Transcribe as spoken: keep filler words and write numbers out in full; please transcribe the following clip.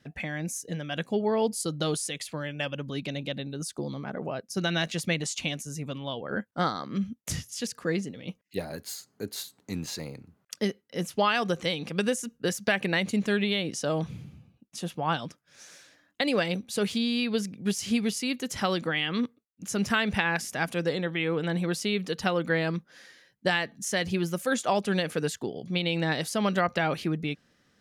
parents in the medical world, so those six were inevitably going to get into the school no matter what. So then that just made his chances even lower. Um, it's just crazy to me. Yeah, it's it's insane. It, it's wild to think, but this is this is back in nineteen thirty-eight, so it's just wild. Anyway, so he was he received a telegram. Some time passed after the interview, and then he received a telegram that said he was the first alternate for the school, meaning that if someone dropped out, he would be